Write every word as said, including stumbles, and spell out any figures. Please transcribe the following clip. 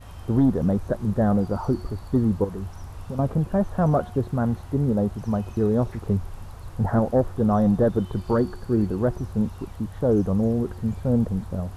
The reader may set me down as a hopeless busybody, when I confess how much this man stimulated my curiosity, and how often I endeavoured to break through the reticence which he showed on all that concerned himself.